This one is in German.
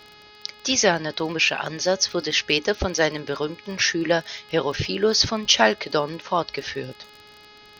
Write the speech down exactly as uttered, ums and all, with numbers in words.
Dieser anatomische Ansatz wurde später von seinem berühmten Schüler Herophilus von Chalkedon fortgeführt.